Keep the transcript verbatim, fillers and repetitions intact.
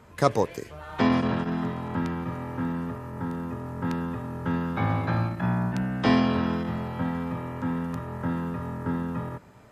Capote.